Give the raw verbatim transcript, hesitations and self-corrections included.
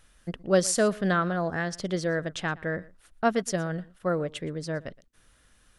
was so phenomenal as to deserve a chapter of its own, for which we reserve it.